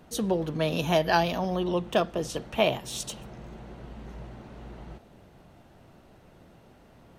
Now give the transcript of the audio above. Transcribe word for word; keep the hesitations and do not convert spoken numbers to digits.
Visible to me had I only looked up as it passed.